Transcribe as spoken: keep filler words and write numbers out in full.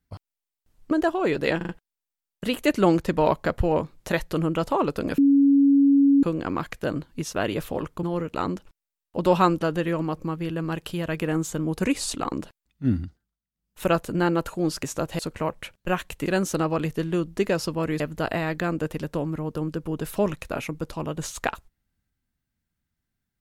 Men det har ju det. Riktigt långt tillbaka på trettonhundratalet ungefär. Kungamakten i Sverige, folk och Norrland. Och då handlade det om att man ville markera gränsen mot Ryssland. Mm. För att när nationsgestat såklart raktgränserna var lite luddiga så var det ju hävda ägande till ett område om det bodde folk där som betalade skatt.